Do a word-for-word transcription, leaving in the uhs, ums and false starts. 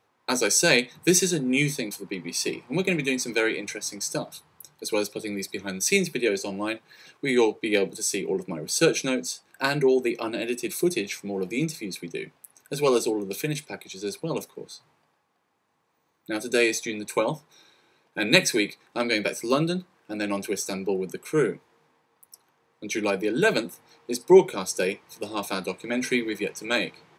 As I say, this is a new thing for the B B C, and we're going to be doing some very interesting stuff. As well as putting these behind-the-scenes videos online, we'll be able to see all of my research notes, and all the unedited footage from all of the interviews we do, as well as all of the finished packages as well, of course. Now today is June the twelfth, and next week I'm going back to London, and then on to Istanbul with the crew. On July the eleventh is broadcast day for the half-hour documentary we've yet to make,